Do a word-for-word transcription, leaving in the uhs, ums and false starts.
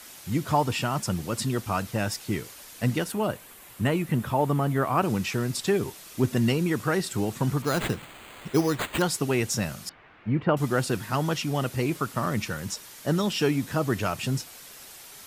You call the shots on what's in your podcast queue. And guess what? Now you can call them on your auto insurance too with the Name Your Price tool from Progressive. It works just the way it sounds. You tell Progressive how much you want to pay for car insurance, and they'll show you coverage options